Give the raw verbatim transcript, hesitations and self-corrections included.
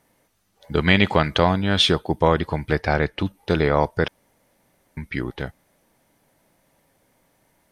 Domenico Antonio si occupò di completare tutte le opere compiute.